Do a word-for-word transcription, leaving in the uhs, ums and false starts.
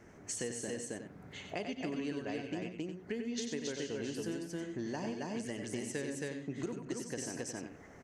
Session. Editorial writing, previous paper solutions, live presentation, group discussion.